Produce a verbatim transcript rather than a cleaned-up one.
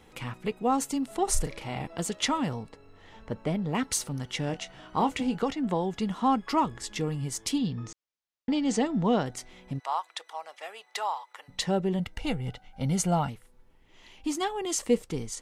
Catholic whilst in foster care as a child, but then lapsed from the church after he got involved in hard drugs during his teens, and in his own words, embarked upon a very dark and turbulent period in his life. He's now in his fifties